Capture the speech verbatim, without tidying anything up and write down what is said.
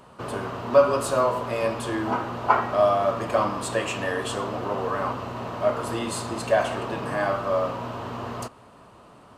to level itself and to uh, become stationary so it won't roll around, because uh, these, these casters didn't have uh,